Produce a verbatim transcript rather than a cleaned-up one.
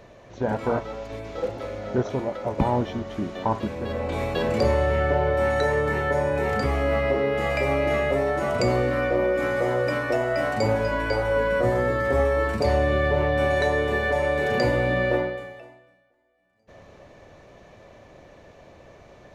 zapper. This allows you to copy things.